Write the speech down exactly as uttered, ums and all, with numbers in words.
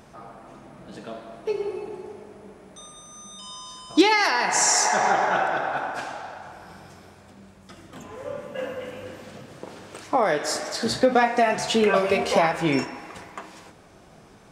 Does it go? Ding. Yes! Alright, let's go back down to Gino and get Cafu.